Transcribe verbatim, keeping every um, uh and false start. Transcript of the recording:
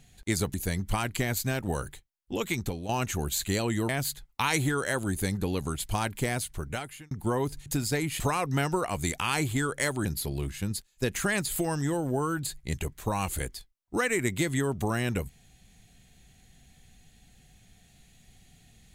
is Everything Podcast Network. Looking to launch or scale your podcast? I Hear Everything delivers podcast production, growth, monetization. Proud member of the I Hear Everything solutions that transform your words into profit. Ready to give your brand a